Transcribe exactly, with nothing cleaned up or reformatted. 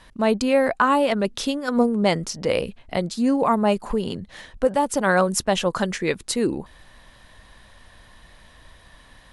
My dear, I am a king among men today, and you are my queen, but that's in our own special country of two.